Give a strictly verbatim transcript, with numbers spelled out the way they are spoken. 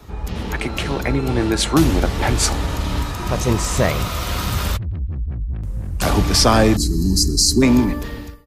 I could kill anyone in this room with a pencil. That's insane. I hope the sides from Muslim swing